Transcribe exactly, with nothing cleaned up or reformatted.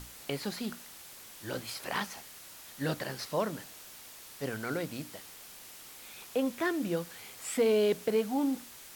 Eso sí, lo disfrazan, lo transforman, pero no lo evitan. En cambio, se preguntan